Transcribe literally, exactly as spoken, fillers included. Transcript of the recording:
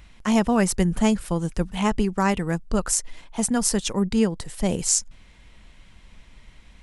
I have always been thankful that the happy writer of books has no such ordeal to face.